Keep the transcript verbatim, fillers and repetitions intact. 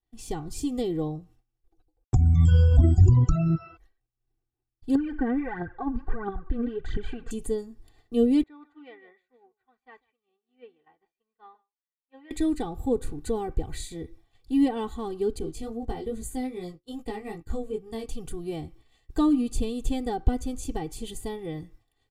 详细内容。由于感染 Omicron 病例持续激增，纽约州住院人数创下去年一月以来的新高。纽约州长霍楚周二表示，一月二号有九千五百六十三人因感染 COVID 十九 住院，高于前一天的八千七百七十三人。